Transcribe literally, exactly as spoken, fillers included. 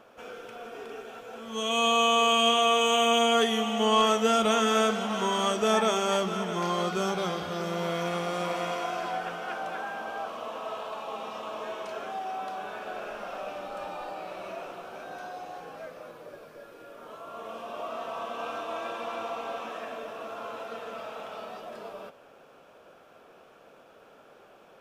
وای مادرم مادرم مادرم